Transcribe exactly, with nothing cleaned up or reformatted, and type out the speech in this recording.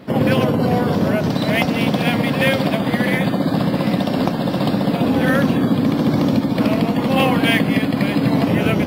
Pillar four for nineteen seventy-two, is that what you're in? Church? I don't know what the lower deck is, but you're looking